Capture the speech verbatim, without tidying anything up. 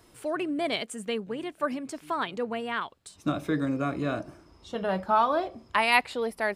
forty minutes as they waited for him to find a way out. He's not figuring it out yet. Should I call it? I actually started